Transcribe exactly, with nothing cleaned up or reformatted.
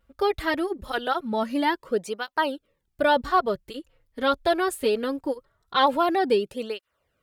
ତାଙ୍କଠାରୁ ଭଲ ମହିଳା ଖୋଜିବା ପାଇଁ ପ୍ରଭାବତୀ ରତନ ସେନଙ୍କୁ ଆହ୍ୱାନ ଦେଇଥିଲେ ।